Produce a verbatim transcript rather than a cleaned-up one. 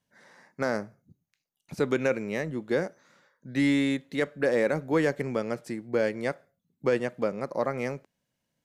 Nah, sebenarnya juga di tiap daerah gue yakin banget sih banyak banyak banget orang yang